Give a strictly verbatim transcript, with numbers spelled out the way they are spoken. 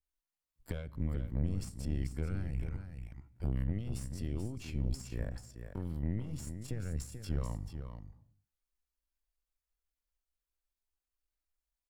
Как мы вместе играем, вместе учимся, вместе растем.